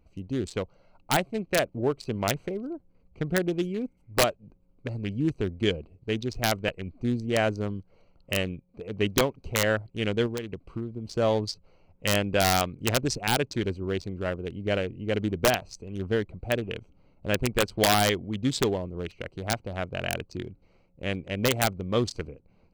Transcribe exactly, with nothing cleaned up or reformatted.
if you do. So I think that works in my favor compared to the youth, but man, the youth are good. They just have that enthusiasm, and they don't care. You know, they're ready to prove themselves, and um, you have this attitude as a racing driver that you gotta you gotta be the best, and you're very competitive. And I think that's why we do so well on the racetrack. You have to have that attitude, and and they have the most of it.